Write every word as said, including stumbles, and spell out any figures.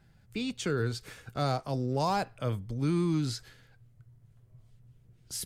features uh, a lot of blues